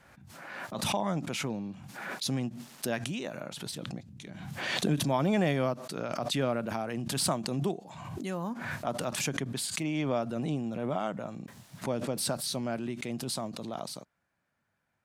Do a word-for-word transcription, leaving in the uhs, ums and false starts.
Att ha en person som inte agerar speciellt mycket. Utmaningen är ju att, att göra det här intressant ändå. Ja. Att, att försöka beskriva den inre världen på ett, på ett sätt som är lika intressant att läsa.